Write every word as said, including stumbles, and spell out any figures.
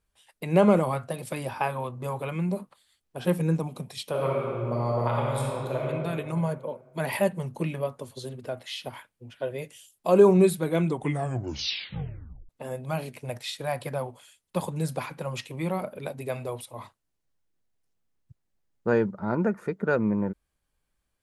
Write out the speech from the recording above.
انما لو هتتاجر في اي حاجه وتبيع وكلام من ده، انا شايف ان انت ممكن تشتغل مع مع امازون وكلام من ده، لان هم هيبقوا مريحات من كل بقى التفاصيل بتاعه الشحن ومش عارف ايه. اه ليهم نسبه جامده وكل حاجه، بس يعني دماغك انك تشتريها كده وتاخد نسبه حتى لو مش كبيره، لا دي جامده أوي بصراحه. طيب عندك فكرة من